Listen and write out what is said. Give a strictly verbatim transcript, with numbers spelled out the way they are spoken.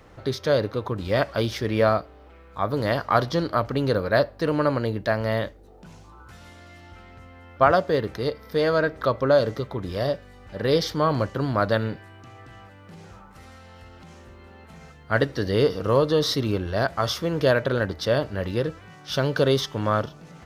ஆர்டிஸ்டாக இருக்கக்கூடிய ஐஸ்வர்யா. அவங்க அர்ஜுன் அப்படிங்கிறவரை திருமணம் பண்ணிக்கிட்டாங்க. பல பேருக்கு ஃபேவரட் கப்புளாக இருக்கக்கூடிய ரேஷ்மா மற்றும் மதன். அடுத்தது ரோஜா சீரியலில் அஸ்வின் கேரக்டரில் நடித்த நடிகர் சங்கரேஷ் குமார்.